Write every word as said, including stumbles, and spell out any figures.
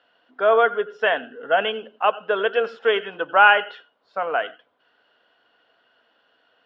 covered with sand, running up the little street in the bright sunlight.